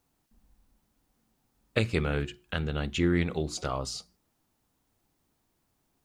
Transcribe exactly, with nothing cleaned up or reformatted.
Ekemode and the Nigerian All Stars.